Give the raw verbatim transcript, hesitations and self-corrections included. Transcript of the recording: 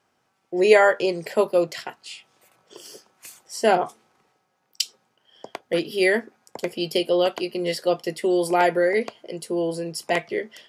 we are in Cocoa Touch. So, right here, if you take a look, you can just go up to Tools Library and Tools Inspector.